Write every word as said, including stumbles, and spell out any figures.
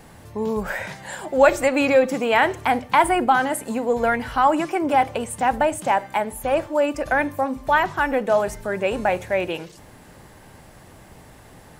Ooh. Watch the video to the end, and as a bonus, you will learn how you can get a step-by-step and safe way to earn from five hundred dollars per day by trading.